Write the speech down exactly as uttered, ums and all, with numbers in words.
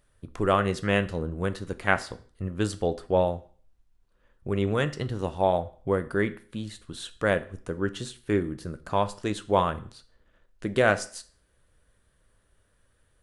He put on his mantle and went to the castle, invisible to all. When he went into the hall, where a great feast was spread with the richest foods and the costliest wines, the guests